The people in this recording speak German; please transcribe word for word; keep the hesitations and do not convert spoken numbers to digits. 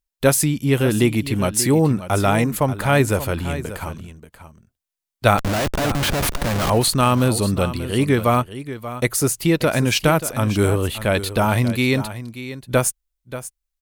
dass sie ihre Legitimation allein vom Kaiser verliehen bekamen. Da Leibeigenschaft keine Ausnahme, sondern die Regel war, existierte eine Staatsangehörigkeit dahingehend, dass